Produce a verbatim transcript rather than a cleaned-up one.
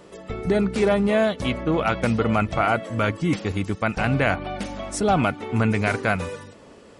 Dan kiranya itu akan bermanfaat bagi kehidupan Anda. Selamat mendengarkan.